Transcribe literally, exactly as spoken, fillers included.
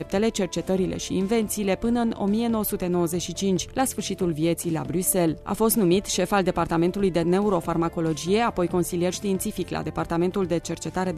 cercetările și invențiile până în o mie nouă sute nouăzeci și cinci, la sfârșitul vieții la Bruxelles. A fost numit șef al Departamentului de Neurofarmacologie, apoi consilier științific la Departamentul de Cercetare